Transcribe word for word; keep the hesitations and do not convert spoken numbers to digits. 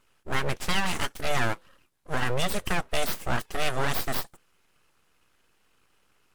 Vermicelli a Trio were a musical piece for three voices